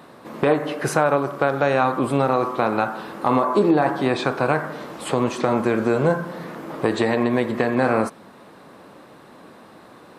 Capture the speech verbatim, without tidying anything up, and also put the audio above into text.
Belki kısa aralıklarla yahut uzun aralıklarla ama illaki yaşatarak sonuçlandırdığını ve cehenneme gidenler arasında